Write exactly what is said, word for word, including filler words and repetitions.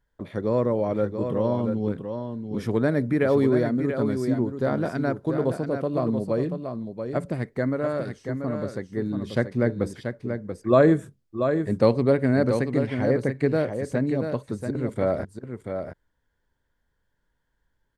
الحجاره وعلى الجدران و... وشغلانه كبيره قوي، ويعملوا تماثيل وبتاع. لا، انا بكل بساطه اطلع الموبايل، افتح الكاميرا، اشوف انا بسجل شكلك بس شكلك بس لايف لايف انت واخد بالك ان انا بسجل حياتك كده في ثانيه بضغط الزر. ف